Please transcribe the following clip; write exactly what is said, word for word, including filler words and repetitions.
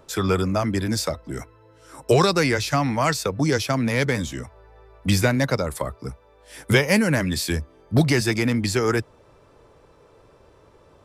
sırlarından birini saklıyor. Orada yaşam varsa bu yaşam neye benziyor? Bizden ne kadar farklı? Ve en önemlisi, bu gezegenin bize öğrettiği